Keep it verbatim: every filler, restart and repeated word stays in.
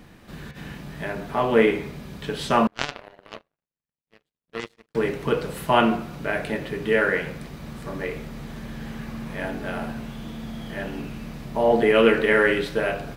And probably to sum that all up, basically put the fun back into dairy for me. And, uh, and all the other dairies that